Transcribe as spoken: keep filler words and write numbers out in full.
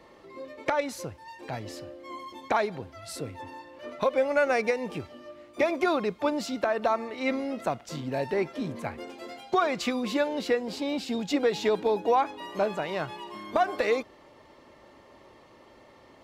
解水、解水、解文水文。好朋友，咱来研究研究日本时代南音杂志内底记载，郭秋生先生收集的小报歌，咱知影，满地